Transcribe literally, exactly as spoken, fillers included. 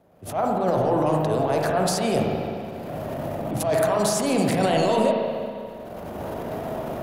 If I'm going to hold on to him, I can't see him. If I can't see him, can I know him?